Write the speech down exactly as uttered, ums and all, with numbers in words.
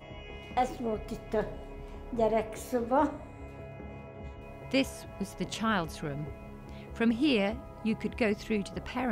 Ez volt itt a gyerekszoba. This was the child's room. From here, you could go through to the parents'